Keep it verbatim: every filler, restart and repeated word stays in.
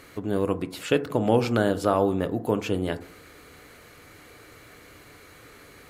urobiť všetko možné v záujme ukončenia